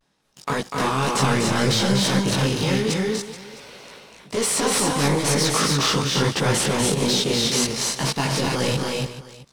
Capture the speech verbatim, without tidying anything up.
Our thoughts, our emotions, our behaviors. This self-awareness is crucial for addressing issues effectively.